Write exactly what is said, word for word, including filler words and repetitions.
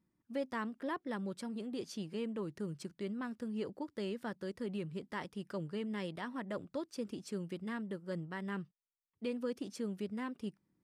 V tám Club là một trong những địa chỉ game đổi thưởng trực tuyến mang thương hiệu quốc tế và tới thời điểm hiện tại thì cổng game này đã hoạt động tốt trên thị trường Việt Nam được gần ba năm. Đến với thị trường Việt Nam thì